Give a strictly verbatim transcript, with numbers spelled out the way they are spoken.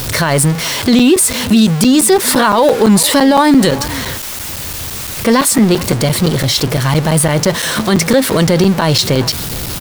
kreisen ließ, wie diese Frau uns verleumdet. Gelassen legte Daphne ihre Stickerei beiseite und griff unter den Beistelltisch.